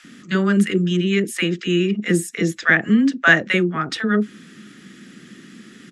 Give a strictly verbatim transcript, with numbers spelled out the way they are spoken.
No one's immediate safety is is threatened, but they want to re